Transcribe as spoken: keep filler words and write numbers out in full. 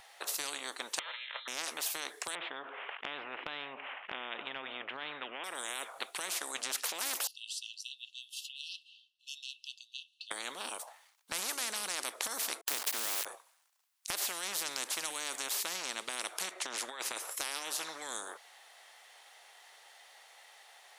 that fill your container. The atmospheric pressure, as the thing, uh, you know, you drain the water out, the pressure would just collapse these things. Carry them out. Now, you may not have a perfect picture of it. That's the reason that, you know, we have this saying about a picture's worth a thousand words.